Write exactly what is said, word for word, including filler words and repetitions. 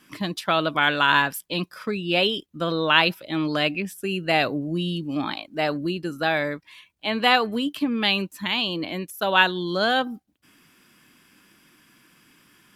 control of our lives and create the life and legacy that we want, that we deserve, and that we can maintain. And so I love